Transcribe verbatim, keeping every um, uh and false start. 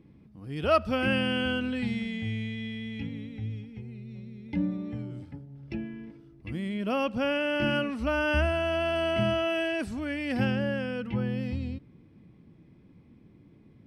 Wait up and leave. Wait up and fly if we had wings.